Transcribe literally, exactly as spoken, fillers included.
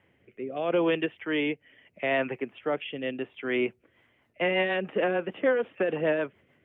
the auto industry and the construction industry. And uh, the tariffs that have